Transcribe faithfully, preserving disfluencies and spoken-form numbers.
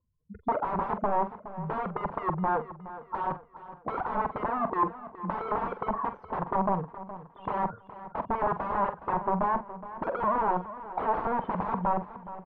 کہ آواز میں دو بیٹے بھی اور قرآن کریم کو بڑے بڑے سے حفظ کرتے ہیں. شیخ اپنے وطالعات کرتے ہیں کہ انہوں نے قرآن شباب میں